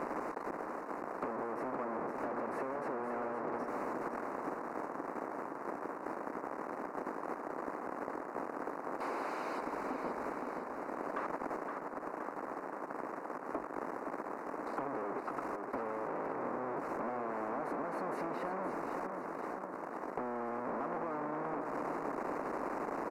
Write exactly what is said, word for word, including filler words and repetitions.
Entonces, bueno, la tercera se viene ahora después. Más sencilla.